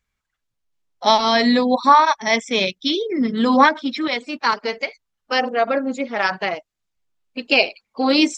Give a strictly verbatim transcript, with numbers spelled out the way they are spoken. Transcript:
अ, लोहा ऐसे है कि लोहा खींचू ऐसी ताकत है, पर रबड़ मुझे हराता है। ठीक है। कोई